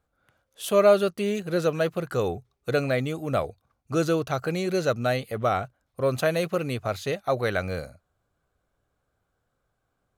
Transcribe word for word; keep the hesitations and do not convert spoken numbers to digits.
स्वराजती रोजाबनायफोरखौ रोंनायनि उनाव गोजौ थाखोनि रोजाबनाय एबा रनसायनायफोरनि फारसे आवगायलाङो।